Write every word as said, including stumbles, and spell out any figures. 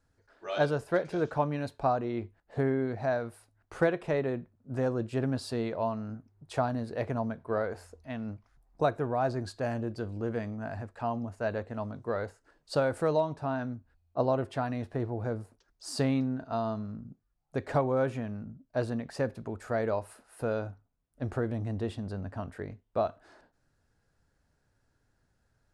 right. as a threat okay. to the Communist Party, who have predicated their legitimacy on China's economic growth and like the rising standards of living that have come with that economic growth. So for a long time, a lot of Chinese people have seen um, the coercion as an acceptable trade-off for improving conditions in the country. But